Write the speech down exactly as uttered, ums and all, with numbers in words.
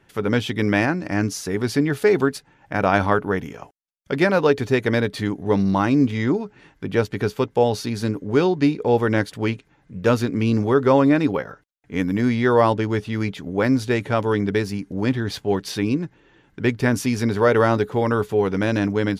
for the Michigan Man and save us in your favorites at iHeartRadio. Again, I'd like to take a minute to remind you that just because football season will be over next week doesn't mean we're going anywhere. In the new year, I'll be with you each Wednesday covering the busy winter sports scene. The Big Ten season is right around the corner for the men and women's